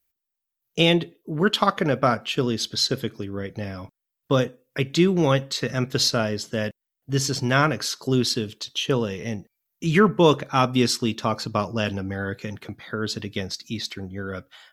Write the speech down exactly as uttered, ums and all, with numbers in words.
And we're talking about Chile specifically right now, but I do want to emphasize that this is not exclusive to Chile. And your book obviously talks about Latin America and compares it against Eastern Europe.